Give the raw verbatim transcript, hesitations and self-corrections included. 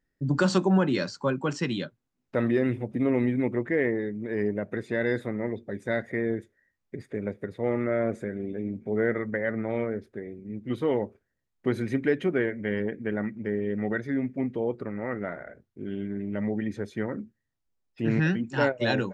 En tu caso, ¿cómo harías? ¿Cuál, cuál sería? También opino lo mismo, creo que eh, el apreciar eso, ¿no? Los paisajes, este, las personas, el, el poder ver, ¿no? Este, incluso, pues el simple hecho de, de, de, la- de moverse de un punto a otro, ¿no? La, la movilización, sin Ujú. Ah, ahorita claro.